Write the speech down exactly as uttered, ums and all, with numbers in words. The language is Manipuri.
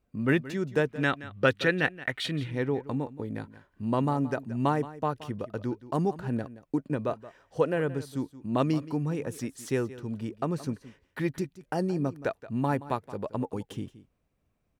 ꯃ꯭ꯔꯤꯇ꯭ꯌꯨꯗꯠꯅ ꯕꯆꯆꯟꯅ ꯑꯦꯛꯁꯟ ꯍꯤꯔꯣ ꯑꯃ ꯑꯣꯏꯅ ꯃꯃꯥꯡꯗ ꯃꯥꯏꯄꯥꯛꯈꯤꯕ ꯑꯗꯨ ꯑꯃꯨꯛ ꯍꯟꯅ ꯎꯠꯅꯕ ꯍꯣꯠꯅꯔꯕꯁꯨ ꯃꯃꯤ ꯀꯨꯝꯍꯩ ꯑꯁꯤ ꯁꯦꯜ ꯊꯨꯝꯒꯤ ꯑꯃꯁꯨꯡ ꯀ꯭ꯔꯤꯇꯤꯛ ꯑꯅꯤꯃꯛꯇ ꯃꯥꯏꯄꯥꯛꯇꯕ ꯑꯃ ꯑꯣꯏꯈꯤ꯫